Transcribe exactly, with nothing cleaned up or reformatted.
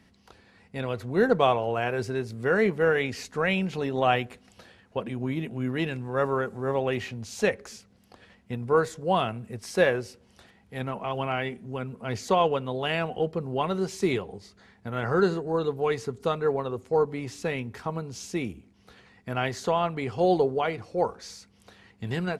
And what's weird about all that is that it's very, very strangely like what we, we read in Revelation six. In verse one, it says, and when I, when I saw when the Lamb opened one of the seals, and I heard as it were the voice of thunder, one of the four beasts saying, Come and see. And I saw and behold a white horse, and him that